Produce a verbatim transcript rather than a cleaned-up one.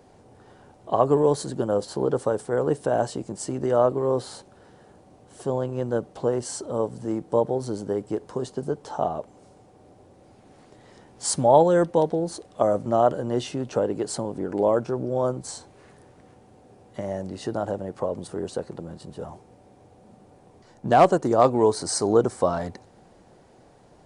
Agarose is going to solidify fairly fast. You can see the agarose filling in the place of the bubbles as they get pushed to the top. Small air bubbles are not an issue. Try to get some of your larger ones, and you should not have any problems for your second dimension gel. Now that the agarose is solidified,